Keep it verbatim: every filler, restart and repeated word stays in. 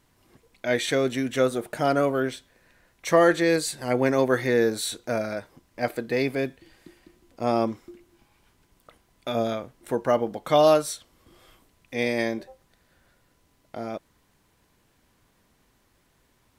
I showed you Joseph Conover's charges. I went over his uh, affidavit um, uh, for probable cause. And uh,